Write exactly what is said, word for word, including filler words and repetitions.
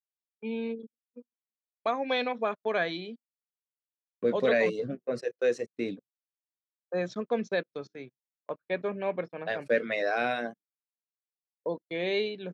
Mm, más o menos vas por ahí. Voy por Otro ahí, es concepto, un concepto de ese estilo. eh, son conceptos, sí. Objetos no, personas La tampoco. enfermedad, Okey, los